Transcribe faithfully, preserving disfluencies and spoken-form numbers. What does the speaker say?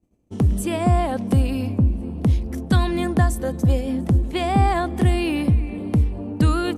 Где ты? Кто мне даст ответ? Ветры